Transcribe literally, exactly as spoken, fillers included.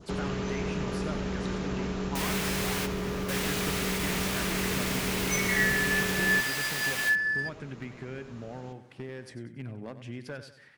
It's foundational stuff because there's going to be odds that you're supposed to use. We just think, well, we want them to be good, moral kids who, you know, love Jesus.